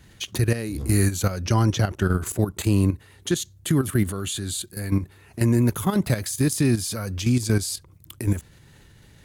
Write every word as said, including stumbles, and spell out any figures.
today is uh, John chapter fourteen, just two or three verses. And and in the context, this is uh, Jesus in the